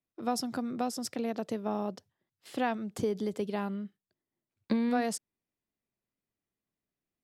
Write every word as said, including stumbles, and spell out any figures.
vad som, kom, vad som ska leda till vad, framtid lite grann. Mm. Vad jag